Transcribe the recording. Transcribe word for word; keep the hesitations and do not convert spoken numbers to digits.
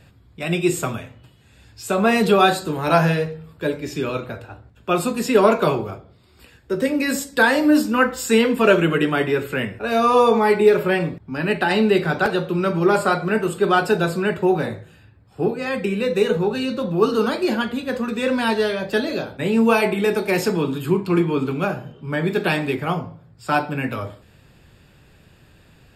यानी कि समय समय जो आज तुम्हारा है कल किसी और का था, परसों किसी और का होगा। The thing is time is not same for everybody my dear friend. अरे ओ माय डियर फ्रेंड, मैंने टाइम देखा था जब तुमने बोला सात मिनट, उसके बाद से दस मिनट हो गए। हो गया डीले, देर हो गई है तो बोल दो ना कि हाँ ठीक है थोड़ी देर में आ जाएगा, चलेगा। नहीं हुआ है डीले तो कैसे बोल दूं, झूठ थोड़ी बोल दूंगा। मैं भी तो टाइम देख रहा हूं, सात मिनट और।